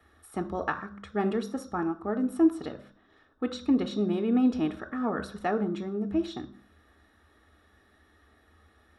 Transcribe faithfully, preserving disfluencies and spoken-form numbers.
Simple act renders the spinal cord insensitive, which condition may be maintained for hours without injuring the patient.